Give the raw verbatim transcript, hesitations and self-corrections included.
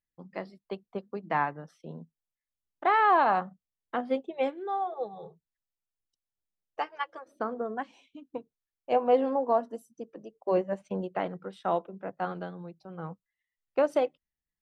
Porque a gente tem que ter cuidado, assim, pra a gente mesmo não terminar cansando, né? Eu mesmo não gosto desse tipo de coisa, assim, de estar indo pro shopping pra estar andando muito, não. Porque eu sei que